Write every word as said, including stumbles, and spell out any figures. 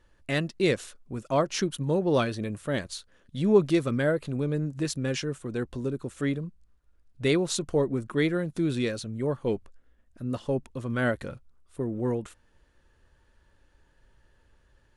And if, with our troops mobilizing in France, you will give American women this measure for their political freedom, they will support with greater enthusiasm your hope and the hope of America for world freedom.